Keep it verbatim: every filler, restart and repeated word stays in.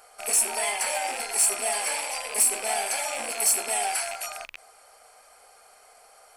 It's the bag, it's the bag, it's the bag, it's the bag.